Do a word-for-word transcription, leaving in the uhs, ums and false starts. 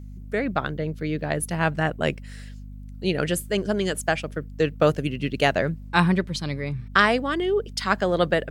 very bonding for you guys to have that, like, you know, just think something that's special for the both of you to do together. A hundred percent agree. I want to talk a little bit